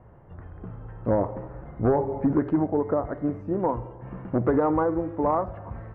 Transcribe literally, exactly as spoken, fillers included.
Ó, vou, fiz aqui, vou colocar aqui em cima, ó. Vou pegar mais um plástico